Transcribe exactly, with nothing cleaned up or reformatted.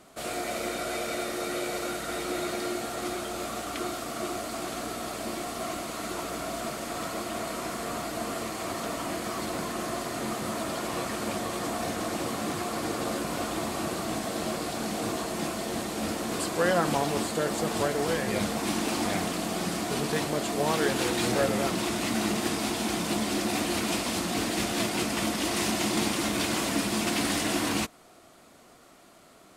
Spray arm almost starts up right away. Yeah. Yeah. Doesn't take much water in there to start it up.